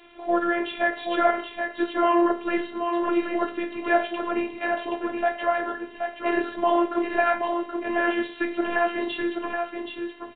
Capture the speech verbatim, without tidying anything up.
Ordering checks, charge checks, a strong replacement, twenty-four fifty dash twenty, full defect driver, defect driver, it is small and compact, and measures six and a half inches and a half inches from